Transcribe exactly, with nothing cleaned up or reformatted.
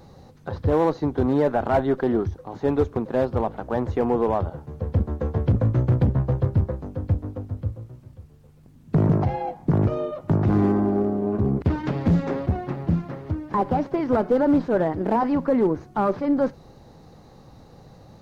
Esteu a la sintonia de Ràdio Callús, al cent dos punt tres de la freqüència modulada. Aquesta és la teva emissora, Ràdio Callús, al cent dos...